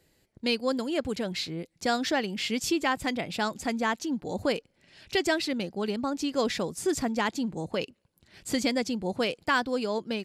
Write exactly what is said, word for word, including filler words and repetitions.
美国农业部证实，将率领十七家参展商参加进博会，这将是美国联邦机构首次参加进博会。此前的进博会大多由美